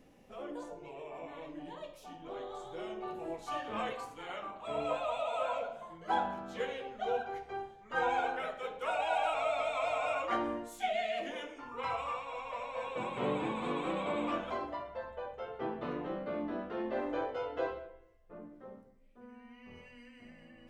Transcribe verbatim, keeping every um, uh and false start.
Likes mommy, she likes them all, she likes them all. Look, Jane, look, look at the dog, see him run.